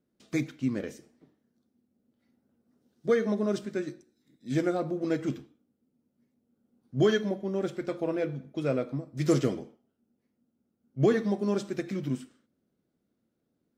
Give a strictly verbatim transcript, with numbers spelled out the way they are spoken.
peito kii merece boo yëg ma ko noo respecté général boobu na cuutu boo yëg ma ko noo respecté colonel Kuzala kuma Victor Chongo boo yëg ma ko noo respecté Kilutrus